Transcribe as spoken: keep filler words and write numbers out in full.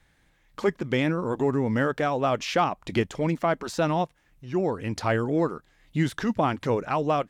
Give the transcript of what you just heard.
Click the banner or go to America Out Loud shop to get twenty-five percent off your entire order. Use coupon code OUTLOUD